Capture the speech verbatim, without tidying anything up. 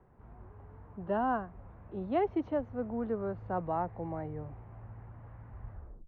Да, и я сейчас выгуливаю собаку мою.